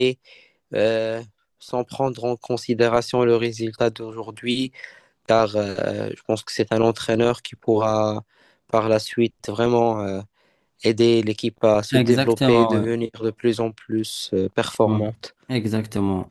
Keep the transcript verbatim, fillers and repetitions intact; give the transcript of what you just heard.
euh, sans prendre en considération le résultat d'aujourd'hui, car euh, je pense que c'est un entraîneur qui pourra par la suite vraiment euh, aider l'équipe à se développer Exactement, et ouais. devenir de plus en plus euh, Ouais. performante. Exactement.